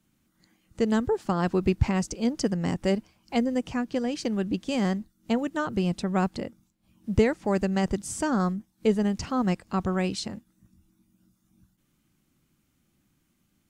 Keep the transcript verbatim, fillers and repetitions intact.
The number five would be passed into the method, and then the calculation would begin and would not be interrupted. Therefore, the method sum is an atomic operation.